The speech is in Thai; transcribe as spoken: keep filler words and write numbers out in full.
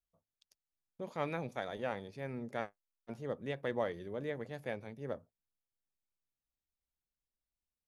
ด้วยความน่าสงสัยหลายอย่างอย่างเช่นการที่แบบเรียกไปบ่อยหรือว่าเรียกไปแค่แฟนทั้งที่แบบ